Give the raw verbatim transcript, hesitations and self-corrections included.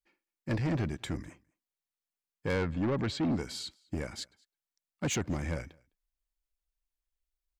and handed it to me. "Have you ever seen this?" he asked. I shook my head.